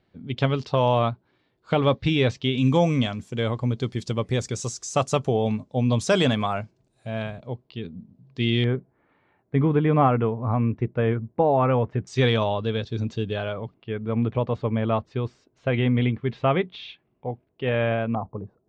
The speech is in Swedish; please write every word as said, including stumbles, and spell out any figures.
Vi kan väl ta själva P S G-ingången, för det har kommit uppgifter vad P S G ska satsa på om, om de säljer Neymar. Eh, och det är ju den gode Leonardo, han tittar ju bara åt sitt Serie A, det vet vi sedan tidigare. Och de det pratas om är Lazios Sergej Milinkovic-Savic och eh, Napolis